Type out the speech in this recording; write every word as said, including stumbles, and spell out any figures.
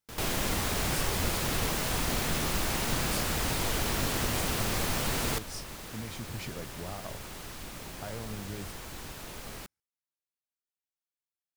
It's, it makes you appreciate, like, wow, I only live